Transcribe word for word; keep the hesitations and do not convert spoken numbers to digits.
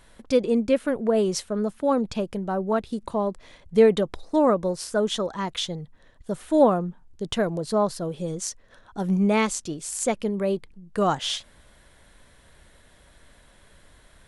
acted in different ways from the form taken by what he called their deplorable social action. The form, the term was also his, of nasty, second-rate gush.